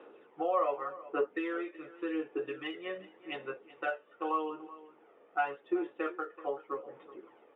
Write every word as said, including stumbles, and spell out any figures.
Moreover, the theory considers the dominion and the Thescalon as two separate cultural entities.